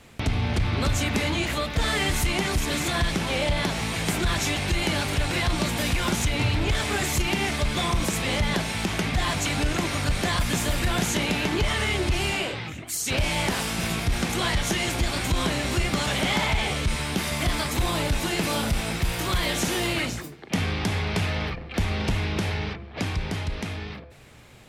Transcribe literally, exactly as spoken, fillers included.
Но тебе не хватает сил сказать нет. Значит, ты откровенно сдаешься и не проси потом свет. Дать тебе руку, когда ты сорвешься, и не вини всех. Твоя жизнь — это твой выбор, эй, это твой выбор, твоя жизнь.